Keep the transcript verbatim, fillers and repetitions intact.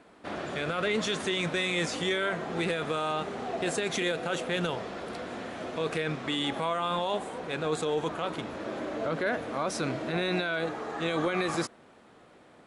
Another interesting thing is here we have uh, it's actually a touch panel, or can be power on off and also overclocking. Okay, awesome. And then uh, you know, when is this